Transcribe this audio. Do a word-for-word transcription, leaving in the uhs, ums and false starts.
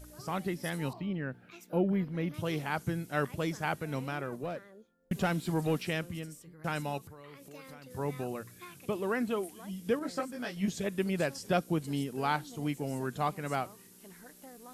Asante Samuel Senior always made play happen or plays happen no matter what. Two-time Super Bowl champion, two-time All-Pro, four-time Pro Bowler. But Lorenzo, there was something that you said to me that stuck with me last week when we were talking about